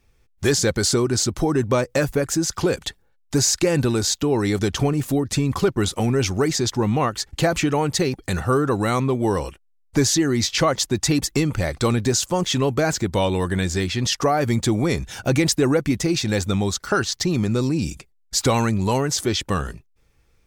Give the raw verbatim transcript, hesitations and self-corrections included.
This episode is supported by F X's Clipped, the scandalous story of the twenty fourteen Clippers owner's racist remarks captured on tape and heard around the world. The series charts the tape's impact on a dysfunctional basketball organization striving to win against their reputation as the most cursed team in the league. Starring Lawrence Fishburne.